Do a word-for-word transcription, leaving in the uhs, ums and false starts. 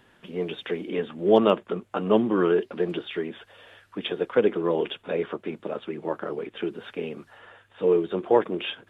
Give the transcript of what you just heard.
industry is one of the, a number of industries which has a critical role to play for people as we work our way through the scheme. So it was important